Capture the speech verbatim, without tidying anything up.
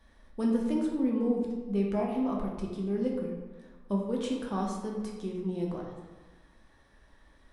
When the things were removed, they brought him a particular liquor, of which he caused them to give me a glass.